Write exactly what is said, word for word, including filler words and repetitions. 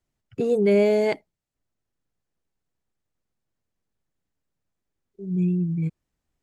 いいね。いいね、いいね。